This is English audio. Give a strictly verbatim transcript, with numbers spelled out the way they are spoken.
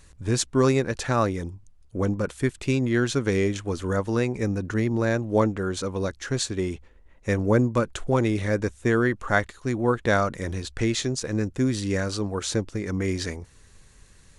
This brilliant Italian, when but fifteen years of age, was reveling in the dreamland wonders of electricity, and when but twenty had the theory practically worked out, and his patience and enthusiasm were simply amazing.